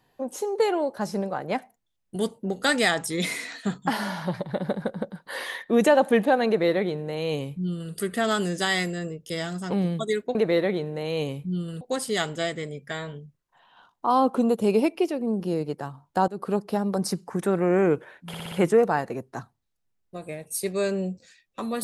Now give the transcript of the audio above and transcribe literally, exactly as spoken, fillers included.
그럼 침대로 가시는 거 아니야? 못, 못 가게 하지. 의자가 불편한 게 매력이 있네. 음, 불편한 의자에는 이렇게 항상 음, 어디를 그런 게 꼭, 매력이 있네. 음, 꼿꼿이 앉아야 되니까. 아, 근데 되게 획기적인 계획이다. 나도 그렇게 한번 집 구조를 음, 개조해 봐야 되겠다. 그러게. 집은 한